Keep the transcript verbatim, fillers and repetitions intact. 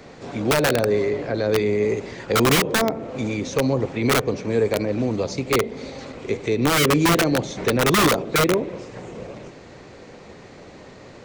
igual a la de, a la de Europa y somos los primeros consumidores de carne del mundo, así que este, no debiéramos tener dudas, pero